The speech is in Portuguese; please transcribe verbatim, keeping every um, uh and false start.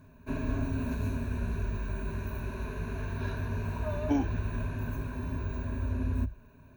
O